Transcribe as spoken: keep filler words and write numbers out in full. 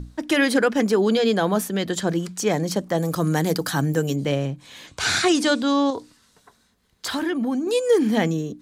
학교를 졸업한 지 오 년이 넘었음에도 저를 잊지 않으셨다는 것만 해도 감동인데 다 잊어도 저를 못 잊는다니